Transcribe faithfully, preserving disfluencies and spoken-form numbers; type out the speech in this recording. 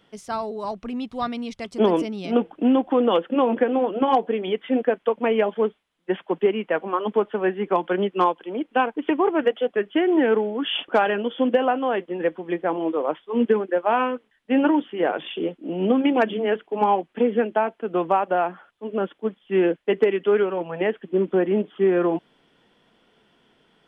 Sau au primit oamenii ăștia cetățenie? Nu, nu, nu cunosc. Nu, încă nu, nu au primit și încă tocmai au fost descoperite. Acum nu pot să vă zic că au primit, nu au primit, dar este vorba de cetățeni ruși care nu sunt de la noi, din Republica Moldova, sunt de undeva din Rusia și nu-mi imaginez cum au prezentat dovada. Sunt născuți pe teritoriul românesc din părinți români.